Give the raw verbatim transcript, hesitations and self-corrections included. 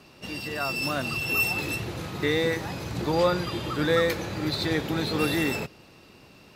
चे आगमन हे दोन जुलै वीसशे एकोणीस रोजी